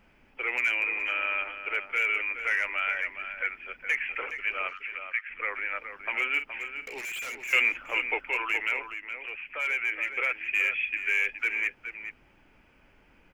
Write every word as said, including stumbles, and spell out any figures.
rimane un uh, rapper in un'intrega existență extraordinar, extraordinar. Am văzut, am văzut un șampion al poporului meu, o stare de vibrație și de demnitate.